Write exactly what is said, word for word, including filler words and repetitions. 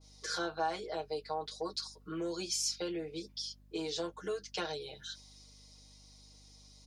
travaille avec entre autres Maurice Fellevic et Jean-Claude Carrière.